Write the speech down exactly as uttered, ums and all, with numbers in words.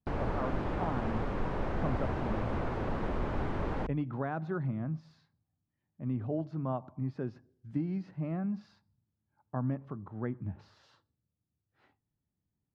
our time comes up to me. And he grabs her hands and he holds them up and he says, these hands are meant for greatness.